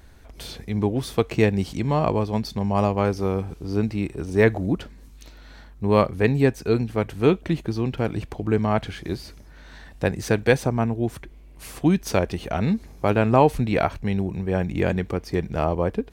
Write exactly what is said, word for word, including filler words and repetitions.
Im Berufsverkehr nicht immer, aber sonst normalerweise sind die sehr gut. Nur wenn jetzt irgendwas wirklich gesundheitlich problematisch ist, dann ist es besser, man ruft frühzeitig an, weil dann laufen die acht Minuten, während ihr an dem Patienten arbeitet.